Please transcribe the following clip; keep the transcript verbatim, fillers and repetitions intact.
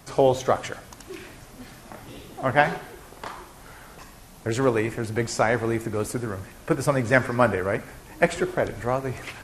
whole structure. Okay? There's a relief. There's a big sigh of relief that goes through the room. Put this on the exam for Monday, right? Extra credit. Draw the...